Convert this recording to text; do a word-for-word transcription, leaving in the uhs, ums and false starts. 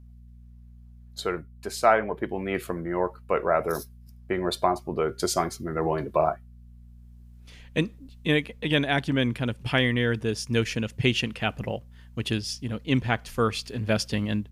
sort of deciding what people need from New York, but rather being responsible to, to selling something they're willing to buy. And you know, again, Acumen kind of pioneered this notion of patient capital, which is, you know, impact first investing. And